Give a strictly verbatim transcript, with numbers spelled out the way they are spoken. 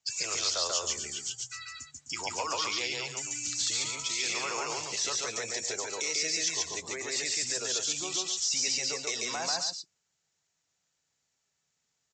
en los Estados Unidos. Y Juan Pablo sigue ahí, ¿no? Sí, sigue el número uno. Es sorprendente, pero ese disco, The Greatest Hits de los Eagles, sigue siendo el más